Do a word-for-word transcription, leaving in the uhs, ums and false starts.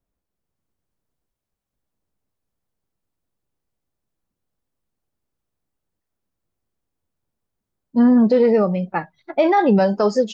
嗯，对对对，我明白。哎，那你们都是